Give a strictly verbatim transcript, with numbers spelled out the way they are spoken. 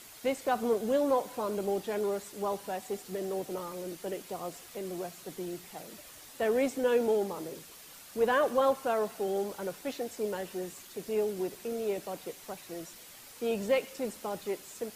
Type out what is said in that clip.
This government will not fund a more generous welfare system in Northern Ireland than it does in the rest of the U K. There is no more money. Without welfare reform and efficiency measures to deal with in-year budget pressures, the Executive's budget simply